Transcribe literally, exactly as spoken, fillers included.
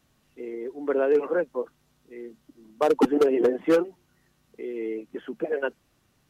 eh, un verdadero récord. Eh, barcos de una dimensión eh, que superan a